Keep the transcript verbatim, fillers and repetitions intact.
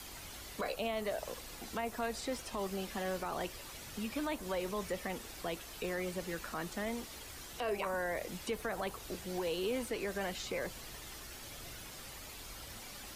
Right. And my coach just told me kind of about, like, you can, like, label different, like, areas of your content. Oh, yeah. Or different, like, ways that you're going to share